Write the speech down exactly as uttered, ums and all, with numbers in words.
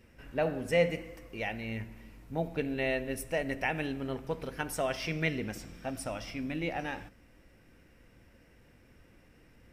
لو زادت يعني ممكن نست... نتعامل من القطر خمسة وعشرين مللي مثلا، خمسة وعشرين مللي. انا